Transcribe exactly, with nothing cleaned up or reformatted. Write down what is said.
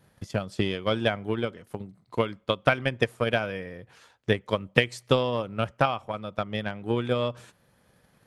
Sí, el gol de Angulo, que fue un gol totalmente fuera de, de contexto. No estaba jugando tan bien Angulo.